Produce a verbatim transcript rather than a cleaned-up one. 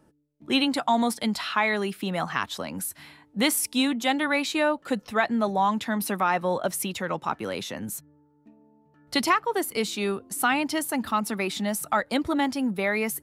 leading to almost entirely female hatchlings. This skewed gender ratio could threaten the long-term survival of sea turtle populations. To tackle this issue, scientists and conservationists are implementing various